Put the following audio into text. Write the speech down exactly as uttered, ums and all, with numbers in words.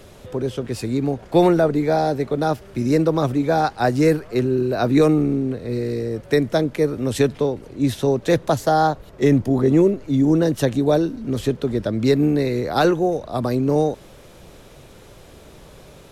Por eso que seguimos con la brigada de CONAF pidiendo más brigadas. Ayer el avión eh, Ten Tanker, ¿no es cierto?, hizo tres pasadas en Puqueñún y una en Chaquihual, ¿no es cierto?, que también eh, algo amainó